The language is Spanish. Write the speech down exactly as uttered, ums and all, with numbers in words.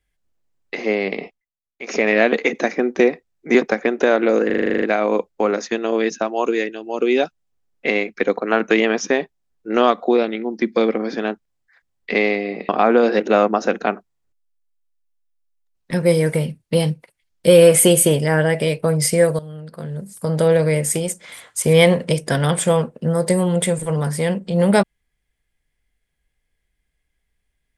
Eh, en general, esta gente, digo, esta gente habló de la o- población obesa mórbida y no mórbida, eh, pero con alto I M C, no acude a ningún tipo de profesional. Eh, hablo desde el lado más cercano. Ok, ok, bien. Eh, sí, sí, la verdad que coincido con, con, lo- con todo lo que decís. Si bien esto, ¿no? Yo no tengo mucha información y nunca